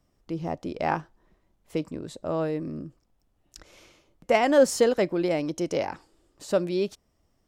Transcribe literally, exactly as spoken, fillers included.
det her det er fake news. Og øhm, der er noget selvregulering i det der, som vi ikke